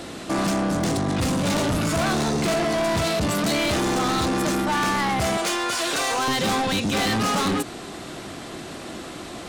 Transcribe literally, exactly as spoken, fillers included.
Why don't we get